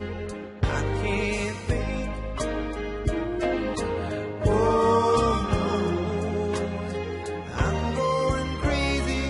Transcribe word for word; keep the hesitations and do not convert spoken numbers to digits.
I can't think. Oh no, I'm going crazy